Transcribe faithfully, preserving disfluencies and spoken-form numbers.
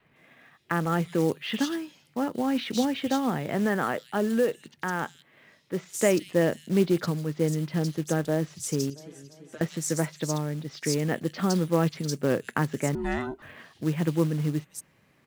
And I thought, should I? Why, why, sh- why should I? And then I, I looked at the state that Mediacom was in in terms of diversity versus the rest of our industry. And at the time of writing the book, as again now, we had a woman who was